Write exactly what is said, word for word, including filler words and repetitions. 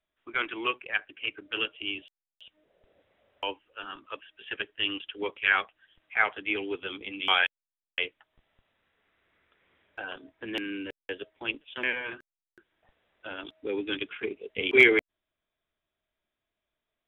we're going to look at the capabilities of, um, of specific things to work out how to deal with them in the U I. Um, and then there's a point somewhere um, where we're going to create a query